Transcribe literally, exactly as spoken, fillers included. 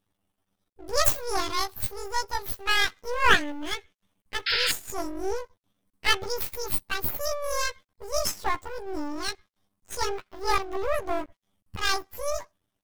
без веры в свидетельство Иоанна о крещении обрести спасение еще труднее, чем верблюду пройти